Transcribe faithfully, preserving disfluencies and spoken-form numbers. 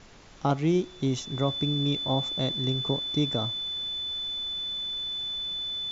Ari IS dropping Me off At Lengkok Tiga